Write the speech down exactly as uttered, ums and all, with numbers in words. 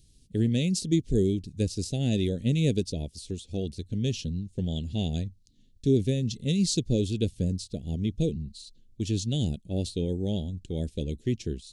It remains to be proved that society or any of its officers holds a commission from on high to avenge any supposed offense to omnipotence, which is not also a wrong to our fellow creatures.